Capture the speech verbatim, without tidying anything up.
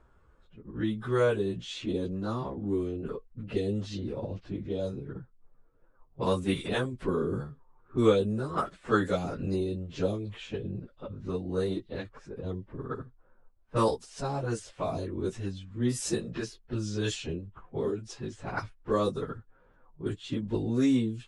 regretted she had not ruined Genji altogether, while the Emperor, who had not forgotten the injunction of the late ex-Emperor, felt satisfied with his recent disposition towards his half-brother, which he believed